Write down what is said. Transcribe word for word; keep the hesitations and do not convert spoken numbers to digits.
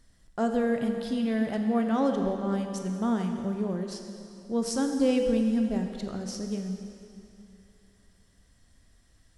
Other and keener and more knowledgeable minds than mine or yours will someday bring him back to us again.